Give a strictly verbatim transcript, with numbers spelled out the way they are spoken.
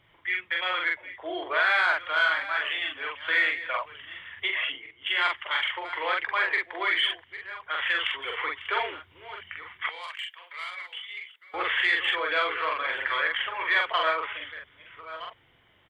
não tem nada a ver com curva, ah, tá, imagino, eu sei e tal. Enfim, tinha a parte folclórica, mas depois a censura foi tão forte, tão brava, que você, se olhar os jornais daquela época, você não vê a palavra censura.